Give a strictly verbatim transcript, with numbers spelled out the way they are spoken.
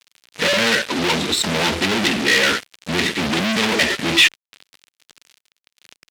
There was a small building there, with a window at which